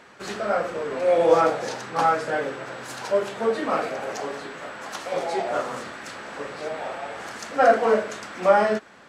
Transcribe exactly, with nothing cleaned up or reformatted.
口からそういう回してあげる。こっちこっち回してあげる。こっちこっちから回して。こっち。だからこれ前。